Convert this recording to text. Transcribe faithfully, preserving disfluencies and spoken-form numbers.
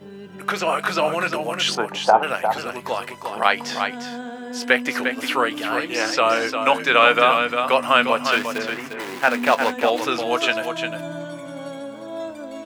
Because I, because I wanted to watch Saturday because it looked like a great, great spectacle for three games. Yeah. So, so knocked it over, over got home got by two thirty, had a couple of bolters watching it. Watching it.